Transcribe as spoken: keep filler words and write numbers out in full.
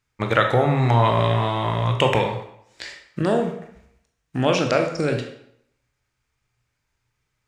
игроком э, топовым. Ну, можно так сказать.